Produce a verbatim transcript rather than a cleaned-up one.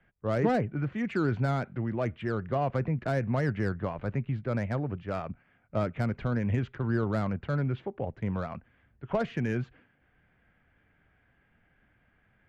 right? Right. The future is not, do we like Jared Goff? I think I admire Jared Goff. I think he's done a hell of a job uh, kind of turning his career around and turning this football team around. The question is,